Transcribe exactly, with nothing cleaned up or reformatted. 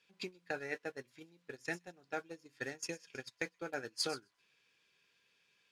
La química de Eta Delphini presenta notables diferencias respecto a la del Sol.